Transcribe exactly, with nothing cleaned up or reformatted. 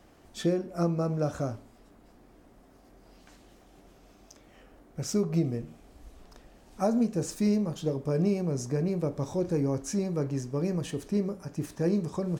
של הממלכה. פסוק ג' אז מתאספים השדרבנים, הסגנים והפחות היועצים והגזברים, השופטים, התפתאים וכל